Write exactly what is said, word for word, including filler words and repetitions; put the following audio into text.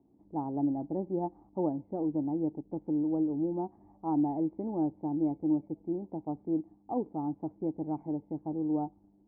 لعل من أبرزها هو إنشاء جمعية الطفل والأمومة عام ألف وتسعمائة وستين. تفاصيل أوفى عن شخصية الراحل الشيخ لولو